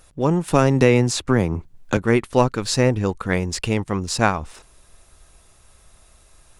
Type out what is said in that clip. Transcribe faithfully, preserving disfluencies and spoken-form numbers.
One fine day in spring, a great flock of sandhill cranes came from the south.